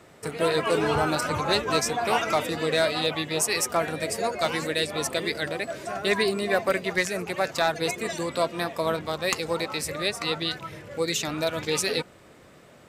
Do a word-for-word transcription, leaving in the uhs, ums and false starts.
सकते हो एक और मुर्रा नस्ल की भैंस देख सकते हो, काफ़ी बढ़िया ये भी भैंस है। इसका ऑर्डर देख सकते हो, काफ़ी बढ़िया इस भैंस का भी ऑर्डर है। ये भी इन्हीं व्यापार की भैंस है। इनके पास चार भैंस थी, दो तो अपने कवर बात है, एक और ये तीसरी भैंस, ये भी बहुत ही शानदार भैंस है।